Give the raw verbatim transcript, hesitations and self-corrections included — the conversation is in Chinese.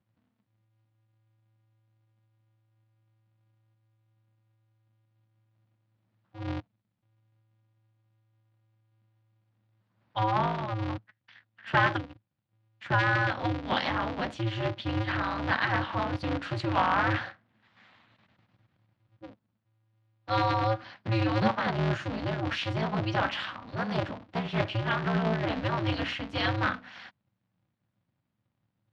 哦，刷的刷呃我呀，我其实平常的爱好就是出去玩儿。嗯，旅游的话就是属于那种时间会比较长的那种，但是平常周六日也没有那个时间嘛。